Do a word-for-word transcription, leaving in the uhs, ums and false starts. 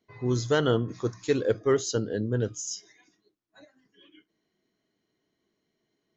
whose venom could kill a person in minutes.